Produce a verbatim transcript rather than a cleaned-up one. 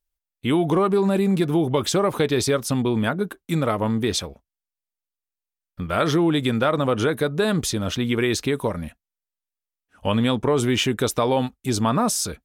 и угробил на ринге двух боксеров, хотя сердцем был мягок и нравом весел. Даже у легендарного Джека Демпси нашли еврейские корни. Он имел прозвище Костолом из Манассы,